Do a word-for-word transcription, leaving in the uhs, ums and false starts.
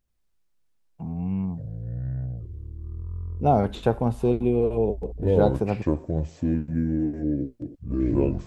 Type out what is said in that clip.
Hum. Não, eu te aconselho, já Não, que eu você tá te aconselho, já que